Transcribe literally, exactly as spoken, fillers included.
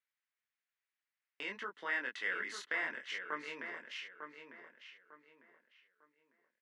Interplanetary Spanish from English.